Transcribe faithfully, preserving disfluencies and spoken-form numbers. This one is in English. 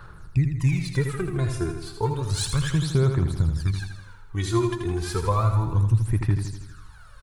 Did these different methods, under the special circumstances, result in the survival of the fittest?